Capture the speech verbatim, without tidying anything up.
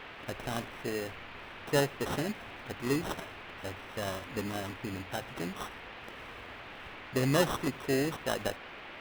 I can't uh, thirty percent at least, that's uh, the non-human pathogens. They're mostly foods that, that